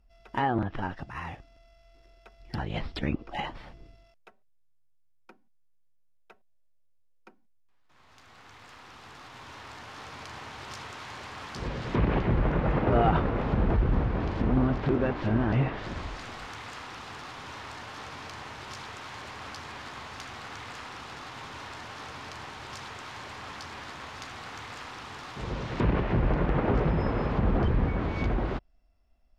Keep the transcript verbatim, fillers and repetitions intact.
I don't want to talk about it. I'll just drink less. Ugh. Not too good tonight.